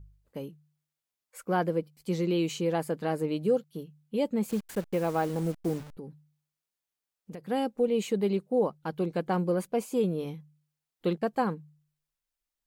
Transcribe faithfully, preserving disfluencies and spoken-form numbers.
складывать в тяжелеющие раз от раза ведерки и относить к сортировальному пункту. До края поля еще далеко, а только там было спасение. Только там.